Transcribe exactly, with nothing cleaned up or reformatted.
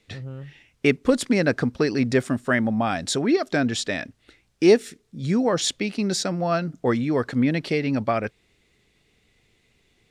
mm-hmm. it puts me in a completely different frame of mind. So we have to understand, if you are speaking to someone or you are communicating about a